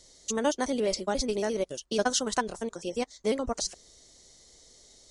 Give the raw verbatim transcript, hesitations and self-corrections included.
Los humanos nacen libres e iguales en dignidad y derechos, y dotados con bastante razón y conciencia, deben comportarse